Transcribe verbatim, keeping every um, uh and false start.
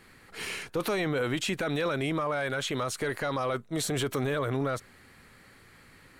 Toto im vyčítam nielen im, ale aj našim maskerkám, ale myslím, že to nie je len u nás.